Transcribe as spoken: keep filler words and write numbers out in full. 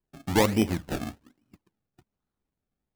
body system.